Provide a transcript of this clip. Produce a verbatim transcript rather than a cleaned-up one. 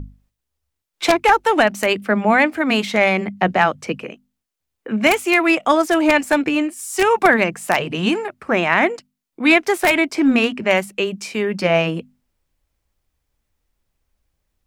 Check out the website for more information about ticketing. This year, we also have something super exciting planned. We have decided to make this a two-day